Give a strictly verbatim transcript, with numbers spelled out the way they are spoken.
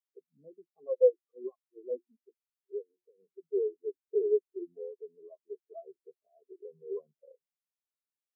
maybe some of those corrupt relationships were things the boys looked forward to more than the lovely lives they had when they went home.